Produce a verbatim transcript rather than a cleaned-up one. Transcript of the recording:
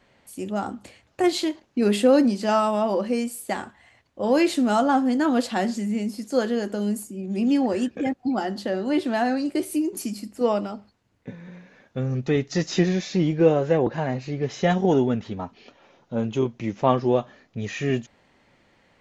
习惯。但是有时候你知道吗？我会想，我为什么要浪费那么长时间去做这个东西？明明我一天能完成，为什么要用一个星期去做呢？嗯，对，这其实是一个在我看来是一个先后的问题嘛。嗯，就比方说你是